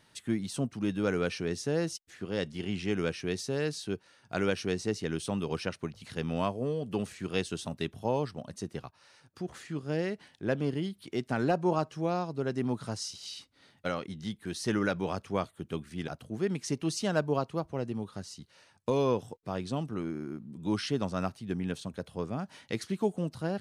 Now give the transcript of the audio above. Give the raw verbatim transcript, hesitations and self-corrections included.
puisqu'ils sont tous les deux à l'E H E S S. Furet a dirigé l'E H E S S. À l'E H E S S, il y a le centre de recherche politique Raymond Aron, dont Furet se sentait proche, bon, et cetera. Pour Furet, l'Amérique est un laboratoire de la démocratie. Alors, il dit que c'est le laboratoire que Tocqueville a trouvé, mais que c'est aussi un laboratoire pour la démocratie. Or, par exemple, Gaucher, dans un article de mille neuf cent quatre-vingts, explique au contraire